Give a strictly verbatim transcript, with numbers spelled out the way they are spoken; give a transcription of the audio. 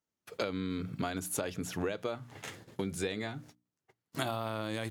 ähm, meines Zeichens Rapper und Sänger. Äh, ja,